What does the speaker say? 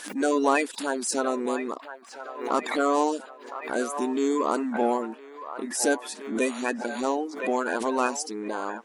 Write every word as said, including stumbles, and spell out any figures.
no lifetime set on them apparel as the new unborn, except they had the hell born everlasting now.